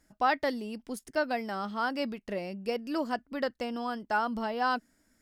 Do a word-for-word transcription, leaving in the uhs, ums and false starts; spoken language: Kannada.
ಕಪಾಟಲ್ಲಿ ಪುಸ್ತಕಗಳ್ನ ಹಾಗೆ ಬಿಟ್ರೆ ಗೆದ್ಲು ಹತ್ಬಿಡತ್ತೇನೋ ಅಂತ ಭಯ.